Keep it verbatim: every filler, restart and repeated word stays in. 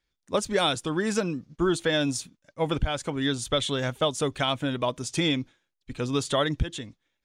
let's be honest, the reason Brewers fans over the past couple of years especially have felt so confident about this team is because of the starting pitching.